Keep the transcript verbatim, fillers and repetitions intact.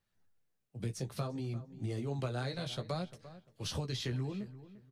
או בעצם כבר מהיום בלילה, שבת, ראש חודש אלול,